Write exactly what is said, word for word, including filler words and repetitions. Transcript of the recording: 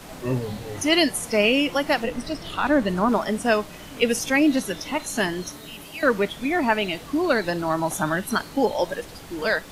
Mm-hmm. Didn't stay like that, but it was just hotter than normal. And so it was strange as a Texan to leave here, which we are having a cooler than normal summer. It's not cool, but it's just cooler.